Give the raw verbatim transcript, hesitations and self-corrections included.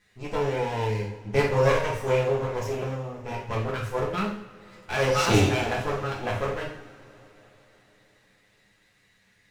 un poquito de, de poder de fuego, por decirlo de, de alguna forma. Además, sí. la, la, forma, la forma